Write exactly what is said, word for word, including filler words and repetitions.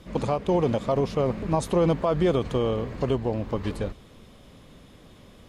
Подготовлены, хороший настрой на победу, то по-любому победят.